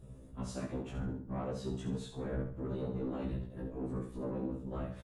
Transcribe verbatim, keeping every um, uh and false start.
A second turn brought us into a square brilliantly lighted and overflowing with life.